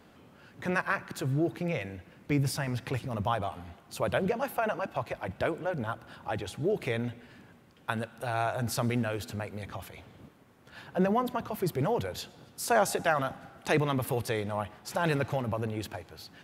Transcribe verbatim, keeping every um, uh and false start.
Can the act of walking in be the same as clicking on a buy button? So I don't get my phone out of my pocket, I don't load an app, I just walk in, and, uh, and somebody knows to make me a coffee. And then once my coffee's been ordered, say I sit down at table number fourteen, or I stand in the corner by the newspapers,